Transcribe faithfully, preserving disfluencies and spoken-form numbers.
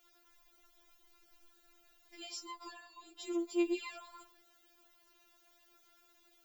Песня караоке ультивирус.